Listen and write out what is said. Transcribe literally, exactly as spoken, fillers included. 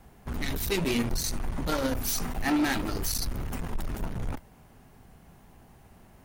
Amphibians, birds and mammals.